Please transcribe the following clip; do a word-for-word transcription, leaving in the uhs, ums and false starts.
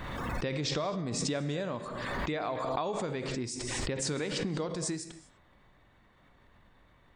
der gestorben ist, ja mehr noch, der auch auferweckt ist, der zu Rechten Gottes ist